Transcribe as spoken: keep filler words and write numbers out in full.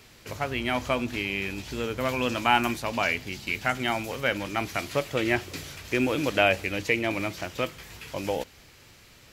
Có khác gì nhau không thì thưa với các bác luôn là ba năm sáu bảy thì chỉ khác nhau mỗi về một năm sản xuất thôi nhá. Cứ mỗi một đời thì nó chênh nhau một năm sản xuất. Còn bộ